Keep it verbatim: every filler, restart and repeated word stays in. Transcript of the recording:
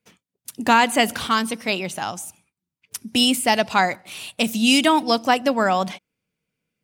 God says, consecrate yourselves. Be set apart. If you don't look like the world,